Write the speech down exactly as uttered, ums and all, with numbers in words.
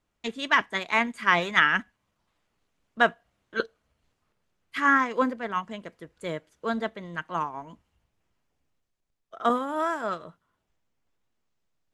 ไอ้ที่แบบใจแอนใช้นะแบบใช่อ้วนจะไปร้องเพลงกับเจ็บเจ็บอ้วนจะเป็นนักร้องเออ